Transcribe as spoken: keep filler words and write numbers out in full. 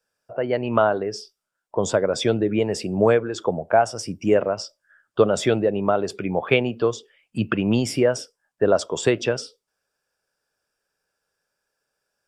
y animales, consagración de bienes inmuebles como casas y tierras, donación de animales primogénitos y primicias de las cosechas,